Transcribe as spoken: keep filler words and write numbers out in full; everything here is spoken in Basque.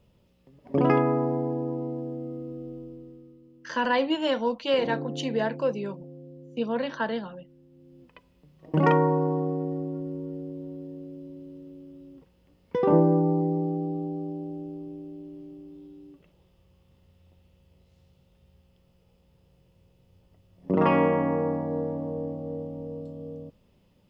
Jarraibide egokia erakutsi beharko diogu, zigorrik jarri gabe.